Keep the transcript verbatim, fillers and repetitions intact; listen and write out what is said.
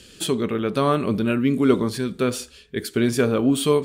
que relataban o tener vínculo con ciertas experiencias de abuso